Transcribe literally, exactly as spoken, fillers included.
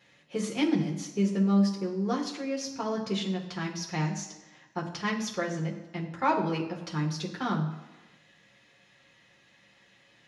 His Eminence is the most illustrious politician of times past, of times present, and probably of times to come.